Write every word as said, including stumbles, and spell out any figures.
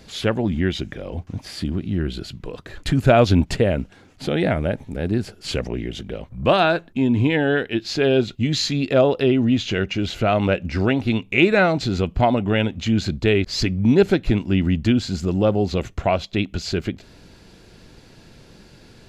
several years ago. Let's see, what year is this book? two thousand ten. So yeah, that, that is several years ago. But in here, it says U C L A researchers found that drinking eight ounces of pomegranate juice a day significantly reduces the levels of prostate-specific